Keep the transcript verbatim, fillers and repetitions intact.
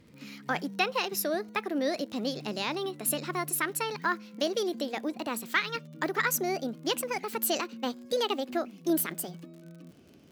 Og i den her episode, der kan du møde et panel af lærlinge, der selv har været til samtale og velvilligt deler ud af deres erfaringer. Og du kan også møde en virksomhed, der fortæller, hvad de lægger vægt på i en samtale.